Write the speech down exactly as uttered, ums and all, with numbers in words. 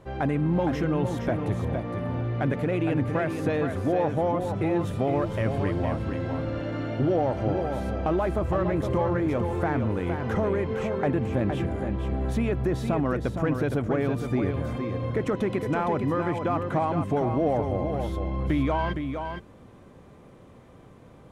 an emotional, an emotional spectacle. spectacle. And the Canadian, and the Canadian press says Warhorse is for everyone. everyone. Warhorse, a life-affirming story of family, courage, and adventure. See it this summer at the Princess of Wales Theatre. Get your tickets now at mirvish dot com for Warhorse. Beyond...